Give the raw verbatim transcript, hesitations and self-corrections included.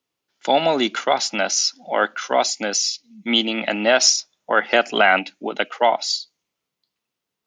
Formerly Crossness or Crossness meaning a ness or headland with a cross.